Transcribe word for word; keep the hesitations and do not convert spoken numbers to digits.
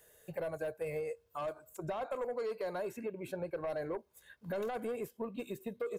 कराना चाहते हैं और ज्यादातर लोगों को ये कहना है, इसीलिए एडमिशन नहीं करवा रहे हैं लोग। गंगा दी स्कूल की स्थिति तो